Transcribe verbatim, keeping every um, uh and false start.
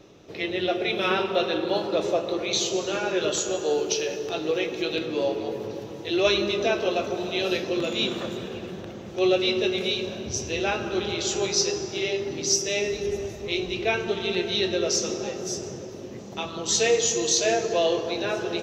che nella prima alba del mondo ha fatto risuonare la sua voce all'orecchio dell'uomo e lo ha invitato alla comunione con la vita, con la vita divina, svelandogli i suoi sentieri, misteri e indicandogli le vie della salvezza. A Mosè, suo servo, ha ordinato di